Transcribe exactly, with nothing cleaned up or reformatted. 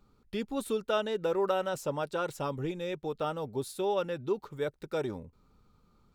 ટીપુ સુલતાને દરોડાના સમાચાર સાંભળીને પોતાનો ગુસ્સો અને દુઃખ વ્યક્ત કર્યું.